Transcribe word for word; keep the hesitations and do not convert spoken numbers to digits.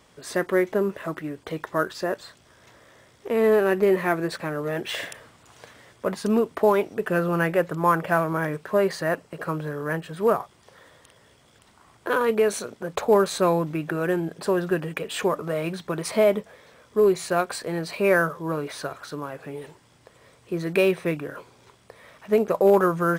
separate them, help you take apart sets. And I didn't have this kind of wrench. But it's a moot point because when I get the Mon Calamari playset, it comes in a wrench as well. I guess the torso would be good, and it's always good to get short legs, but his head really sucks, and his hair really sucks, in my opinion. He's a gay figure. I think the older version